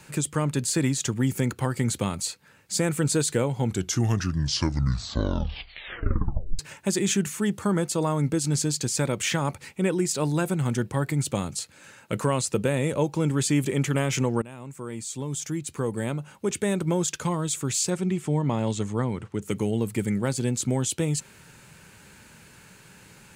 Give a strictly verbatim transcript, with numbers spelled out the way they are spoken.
has prompted cities to rethink parking spots. San Francisco, home to two hundred seventy-five, has issued free permits allowing businesses to set up shop in at least eleven hundred parking spots. Across the Bay, Oakland received international renown for a slow streets program, which banned most cars for seventy-four miles of road, with the goal of giving residents more space